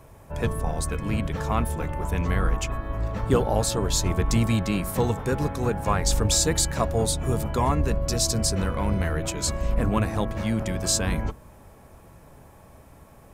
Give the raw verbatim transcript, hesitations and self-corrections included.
pitfalls that lead to conflict within marriage. You'll also receive a D V D full of biblical advice from six couples who have gone the distance in their own marriages and want to help you do the same.